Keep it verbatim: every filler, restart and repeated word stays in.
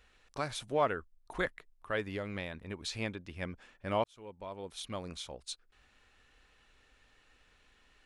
"Glass of water, quick!" cried the young man, and it was handed to him, and also a bottle of smelling salts.